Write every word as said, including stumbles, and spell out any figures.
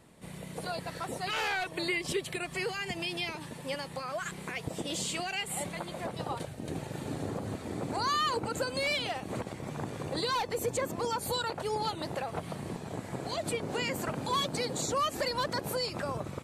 Все, это последний. А, блин, чуть крапива на меня не напала. Ай, еще раз. Это не крапива. Вау, пацаны! Ля, это сейчас было сорок километров. Очень быстро, очень шустрый мотоцикл.